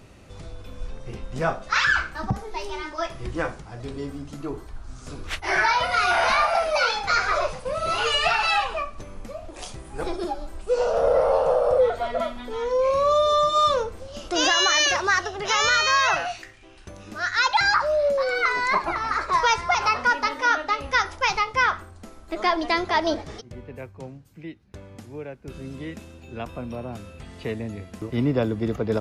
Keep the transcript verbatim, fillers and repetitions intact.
Eh, diam. Ah! Apa selesaikan rambut? Eh, diam. Ada baby tidur. Sulaiman! Sulaiman! Dekat mak, dekat mak tu, dekat mak tu. Mak, aduh! Cepat, cepat, tangkap, tangkap, tangkap, cepat, tangkap. Tangkap ni, tangkap ni. Kita dah complete dua ratus ringgit, lapan barang challenge dia. Ini dah lebih daripada